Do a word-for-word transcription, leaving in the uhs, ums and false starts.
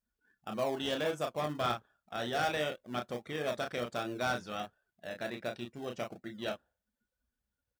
ambao ulieleza kwamba uh, yale matokeo yatakayotangazwa uh, katika kituo cha kupigia